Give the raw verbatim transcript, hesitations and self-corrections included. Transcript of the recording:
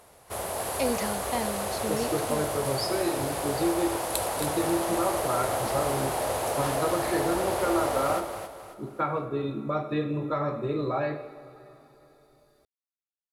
Então, é, eu Isso que eu falei pra vocês, inclusive, ele teve um final trágico, sabe? Quando estava chegando no Canadá, o carro dele, bateram no carro dele lá e